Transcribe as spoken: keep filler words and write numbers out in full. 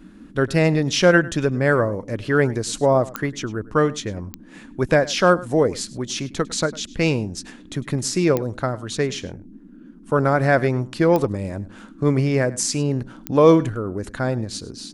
D'Artagnan shuddered to the marrow at hearing this suave creature reproach him with that sharp voice which she took such pains to conceal in conversation, for not having killed a man whom he had seen load her with kindnesses.